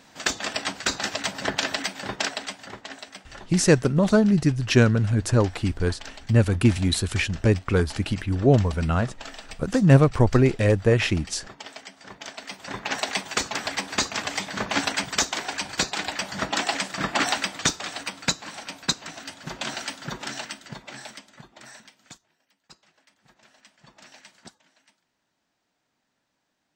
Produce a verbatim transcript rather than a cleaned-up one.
He said that not only did the German hotel keepers never give you sufficient bedclothes to keep you warm overnight, but they never properly aired their sheets.